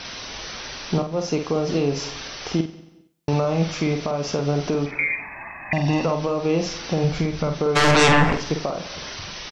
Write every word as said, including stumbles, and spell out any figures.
Number sequence is T nine three five seven two and date of birth is ten three February nineteen sixty-five.